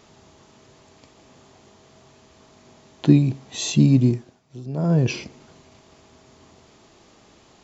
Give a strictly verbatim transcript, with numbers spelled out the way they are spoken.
ты сири знаешь